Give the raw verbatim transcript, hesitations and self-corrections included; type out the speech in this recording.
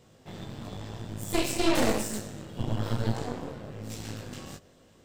sixty minutes.